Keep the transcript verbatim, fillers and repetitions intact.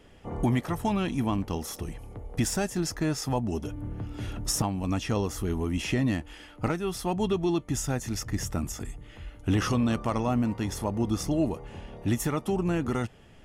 У микрофона Иван Толстой. Писательская свобода. С самого начала своего вещания Радио Свобода было писательской станцией. Лишенная парламента и свободы слова, литературная гражданская